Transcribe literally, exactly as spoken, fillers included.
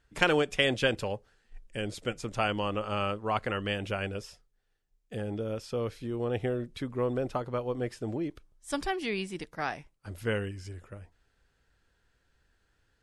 kind of went tangential and spent some time on uh, rocking our manginas. And uh, so if you want to hear two grown men talk about what makes them weep. Sometimes you're easy to cry. I'm very easy to cry.